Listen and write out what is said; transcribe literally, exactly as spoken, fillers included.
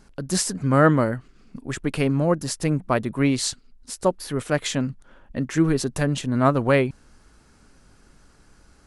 A distant murmur, which became more distinct by degrees, stopped his reflection and drew his attention another way.